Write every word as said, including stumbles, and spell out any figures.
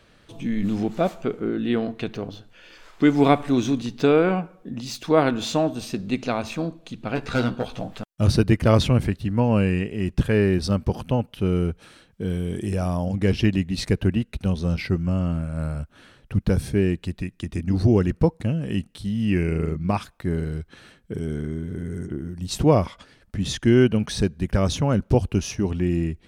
du nouveau pape euh, Léon quatorze. Pouvez-vous rappeler aux auditeurs l'histoire et le sens de cette déclaration qui paraît très importante? Alors, cette déclaration, effectivement, est, est très importante euh, euh, et a engagé l'Église catholique dans un chemin euh, tout à fait qui était, qui était nouveau à l'époque hein, et qui euh, marque euh, euh, l'histoire, puisque donc, cette déclaration, elle porte sur les,